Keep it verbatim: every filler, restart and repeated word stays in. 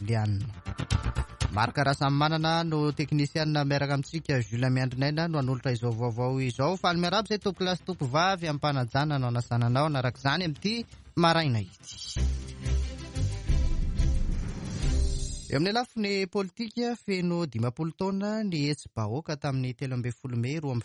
lianina. Maro karazany manana no teknisianina miaraka amintsika Jules Miandrinaina no anolotra izao vaovao izao. Faly miarabo izay tompo lasy tompo vavy ampanajana no anasananao narak' izany amin'ity maraina ity. Eo amin'ny lafiny politika feno dimampolo taona ny etsy-bahoaka tamin'ny telo ambin'ny folo Mey roa amby